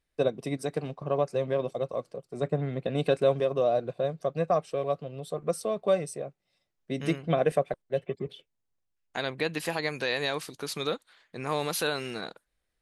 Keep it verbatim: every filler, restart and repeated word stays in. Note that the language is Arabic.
قلت لك بتيجي تذاكر من كهرباء تلاقيهم بياخدوا حاجات اكتر، تذاكر من ميكانيكا تلاقيهم بياخدوا اقل، فاهم؟ فبنتعب شويه لغايه ما بنوصل، بس هو كويس يعني، بيديك امم. معرفه بحاجات كتير. انا بجد في حاجه مضايقاني قوي في القسم ده، ان هو مثلا